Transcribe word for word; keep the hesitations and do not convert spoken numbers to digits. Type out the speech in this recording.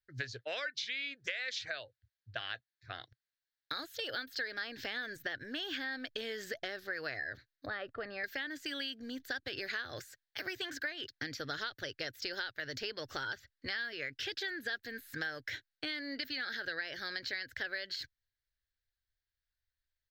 Visit r g dash help dot com. Allstate wants to remind fans that mayhem is everywhere. Like when your fantasy league meets up at your house. Everything's great until the hot plate gets too hot for the tablecloth. Now your kitchen's up in smoke. And if you don't have the right home insurance coverage,